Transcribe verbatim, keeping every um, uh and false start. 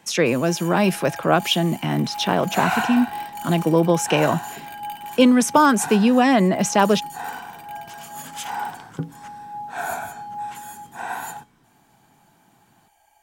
It was rife with corruption and child trafficking on a global scale. In response, the U N established